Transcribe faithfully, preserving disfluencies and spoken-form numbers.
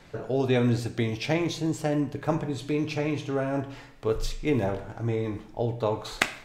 All the owners have been changed since then, the company's been changed around, but you know, I mean, old dogs